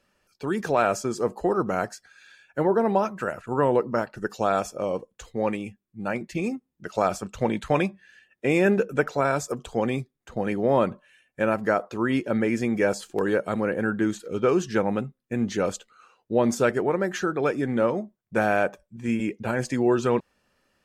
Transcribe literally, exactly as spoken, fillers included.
three classes of quarterbacks, and we're going to mock draft. We're going to look back to the class of twenty nineteen, the class of twenty twenty, and the class of twenty twenty-one. And I've got three amazing guests for you. I'm going to introduce those gentlemen in just one second. I want to make sure to let you know that the Dynasty Warzone